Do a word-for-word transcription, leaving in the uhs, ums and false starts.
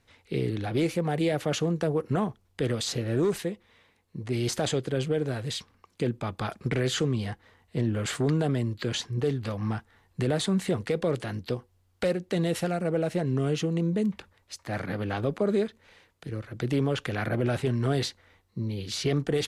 eh, la Virgen María fue asunta... No, pero se deduce de estas otras verdades que el Papa resumía en los fundamentos del dogma de la Asunción, que por tanto pertenece a la revelación, no es un invento, está revelado por Dios, pero repetimos que la revelación no es ni siempre